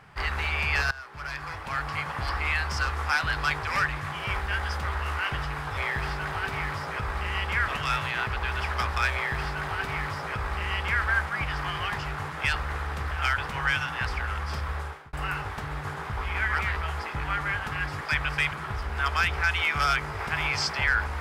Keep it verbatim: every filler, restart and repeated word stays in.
in the, uh, what I hope are capable hands of pilot Mike Doherty. You've done this for a while, haven't you? Four years. So five years. Yep. And you're a while, yeah. I've been doing this for about five years. So five years. Yep. And you're a rare breed as well, aren't you? Yep. Ours is more rare than astronauts. Wow. You heard it here, folks. He's more rare than astronauts. Claim to fame. Now, Mike, how do you, uh, how do you steer?